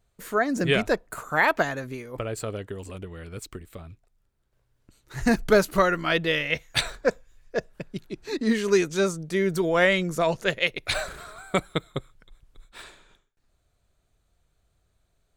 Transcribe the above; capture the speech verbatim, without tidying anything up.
friends and yeah. beat the crap out of you. But I saw that girl's underwear. That's pretty fun. Best part of my day. Usually it's just dudes' wangs all day.